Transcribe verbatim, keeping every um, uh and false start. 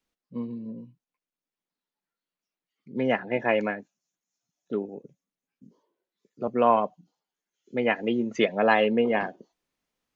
อืมไม่อยากให้ใครมาอยู่รอบๆไม่อยากได้ยินเสียงอะไรไม่อยาก